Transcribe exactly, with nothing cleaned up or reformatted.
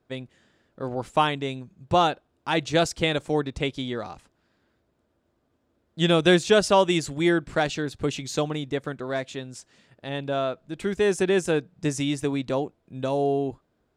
or we're finding, but I just can't afford to take a year off. You know, there's just all these weird pressures pushing so many different directions. And uh, the truth is, it is a disease that we don't know